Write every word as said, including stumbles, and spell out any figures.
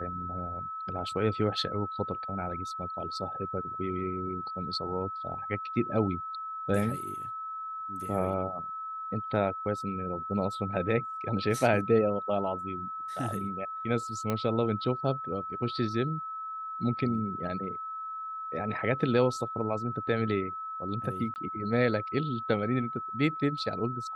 لأن العشوائية فيه وحشة أوي، بخطر كمان على جسمك وعلى صحتك و- و- وكمان إصابات، فحاجات كتير أوي. دي فاهم؟ حقيقة. دي حقيقة. فأنت كويس إن ربنا أصلا هداك. أنا شايفها هدايا والله العظيم. أيوة. يعني في ناس بس ما شاء الله بنشوفها بتبقى بيخش الجيم، مم. ممكن يعني يعني حاجات اللي هو استغفر الله العظيم، أنت بتعمل إيه؟ ولا أنت أيوة. فيك إيه؟ مالك؟ إيه التمارين اللي أنت ليه بتمشي على الأولد